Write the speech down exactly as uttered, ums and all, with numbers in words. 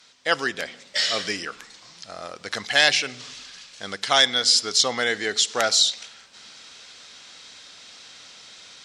every day of the year. Uh, the compassion and the kindness that so many of you express